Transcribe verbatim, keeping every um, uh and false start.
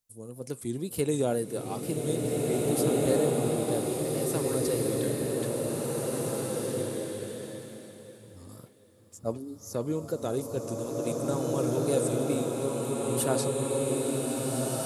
मतलब फिर भी खेले जा रहे थे आखिर में एक सब कह रहे हैं ऐसा होना चाहिए। हाँ, सब सभी उनका तारीफ करते थे, मतलब इतना उम्र हो गया फिर भी अनुशासन